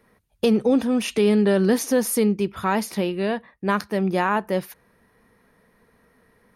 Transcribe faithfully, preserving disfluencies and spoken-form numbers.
In untenstehender Liste sind die Preisträger nach dem Jahr der